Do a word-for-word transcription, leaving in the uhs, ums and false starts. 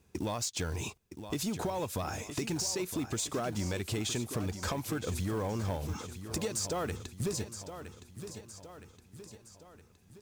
loss journey. If you qualify, they can safely prescribe you medication from the comfort of your own home. To get started, visit